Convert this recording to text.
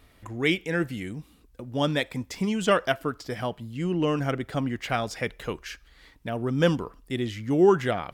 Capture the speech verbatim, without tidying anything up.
Great interview, one that continues our efforts to help you learn how to become your child's head coach. Now remember, it is your job